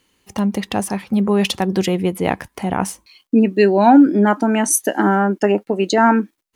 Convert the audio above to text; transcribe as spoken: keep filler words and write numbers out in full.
W tamtych czasach nie było jeszcze tak dużej wiedzy jak teraz. Nie było, natomiast tak jak powiedziałam,